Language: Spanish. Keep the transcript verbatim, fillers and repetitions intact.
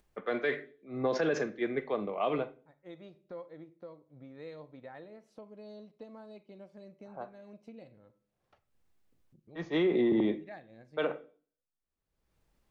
De repente no se les entiende cuando habla. He visto, he visto videos virales sobre el tema de que no se le entiende a un chileno. Sí, sí, y... virales, así. Pero,